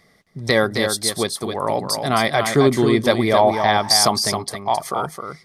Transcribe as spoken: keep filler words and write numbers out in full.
their gifts with the world. And I, I truly believe that we all have something to offer.